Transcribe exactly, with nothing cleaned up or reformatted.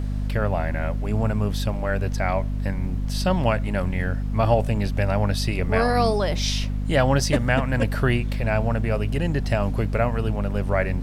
Carolina. We want to move somewhere that's out and somewhat, you know, near. My whole thing has been I want to see a mountain. Ruralish. Yeah, I want to see a mountain and a creek, and I want to be able to get into town quick, but I don't really want to live right in